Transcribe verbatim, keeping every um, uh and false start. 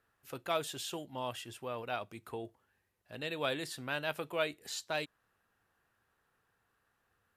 For Ghost of Saltmarsh as well, that would be cool. And anyway, listen, man, have a great stay.